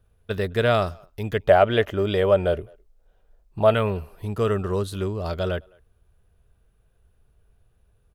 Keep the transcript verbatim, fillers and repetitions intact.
వాళ్ళ దగ్గర ఇంక టాబ్లెట్లు లేవన్నారు. మనం ఇంకో రెండు రోజులు ఆగాలట.